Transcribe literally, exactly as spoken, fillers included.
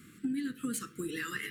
มันไม่รับโทรศัพท์กูอีกแล้วแอบ